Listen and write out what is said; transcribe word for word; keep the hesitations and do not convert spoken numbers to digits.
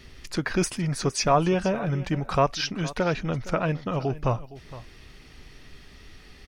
zur christlichen Soziallehre, einem demokratischen Österreich und einem vereinten Europa.